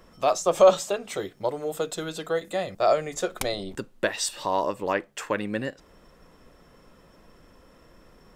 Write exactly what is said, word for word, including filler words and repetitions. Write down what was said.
That's the first entry. Modern Warfare two is a great game. That only took me the best part of like twenty minutes.